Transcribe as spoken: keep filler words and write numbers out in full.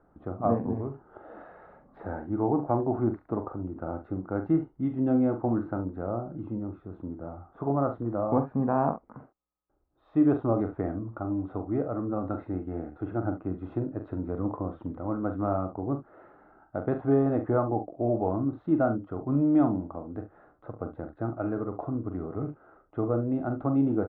그죠? 아홉곡을. 자, 이 곡은 광고 후에 듣도록 합니다. 지금까지 이준영의 보물상자 이준영 씨였습니다. 수고 많았습니다. 고맙습니다. 씨비에스 음악 에프엠 강서구의 아름다운 당신에게 두 시간 함께해 주신 애청자 여러분 고맙습니다. 오늘 마지막 곡은 베토벤의 교향곡 오 번 C단조 운명 가운데 첫 번째 악장 알레그로 콘 브리오를 조반니 안토니니가